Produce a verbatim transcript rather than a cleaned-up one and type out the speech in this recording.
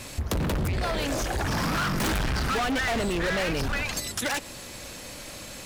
Reloading. One enemy remaining.